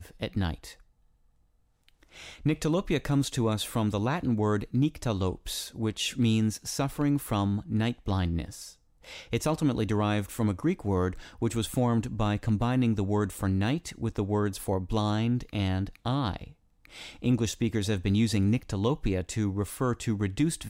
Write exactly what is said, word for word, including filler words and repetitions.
at night. Nyctalopia comes to us from the Latin word nyctalopes, which means suffering from night blindness. It's ultimately derived from a Greek word which was formed by combining the word for night with the words for blind and eye. English speakers have been using nyctalopia to refer to reduced